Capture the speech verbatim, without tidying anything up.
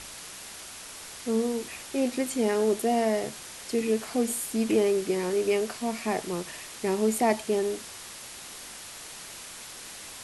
嗯，因为之前我在就是靠西边一点，然后那边靠海嘛，然后夏天